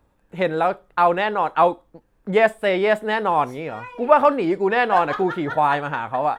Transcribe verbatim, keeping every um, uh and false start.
เห็นแล้วเอาแน่นอนเอา yes say yes แน่นอนงี้เหรอกูว่าเขาหนีกูแน่นอนอ่ะกูขี่ควายมาหาเขาอ่ะ